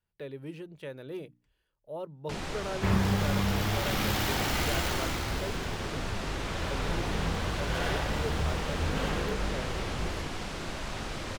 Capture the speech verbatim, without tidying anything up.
television चैनलें और बहुप्रणाली